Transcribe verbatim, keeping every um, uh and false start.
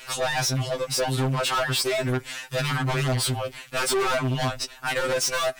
class and hold themselves to a much higher standard than everybody else would. That's what I want. I know that's not